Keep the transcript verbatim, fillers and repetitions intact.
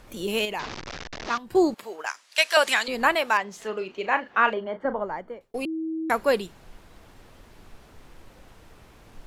伫迄啦，人噗噗啦。结果听见咱的万事类伫咱阿玲的节目内底，为超过你。